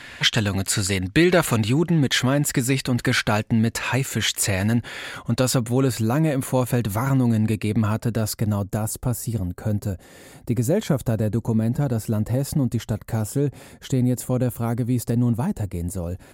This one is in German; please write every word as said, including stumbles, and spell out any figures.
Darstellungen zu sehen. Bilder von Juden mit Schweinsgesicht und Gestalten mit Haifischzähnen. Und das, obwohl es lange im Vorfeld Warnungen gegeben hatte, dass genau das passieren könnte. Die Gesellschafter der Documenta, das Land Hessen und die Stadt Kassel, stehen jetzt vor der Frage, wie es denn nun weitergehen soll.